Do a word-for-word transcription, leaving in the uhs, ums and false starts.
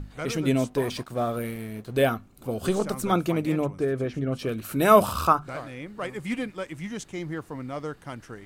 יש מדינות שכבר, אתה יודע, כבר הוכיחו את עצמן כמדינות, ויש מדינות שלפני ההוכחה.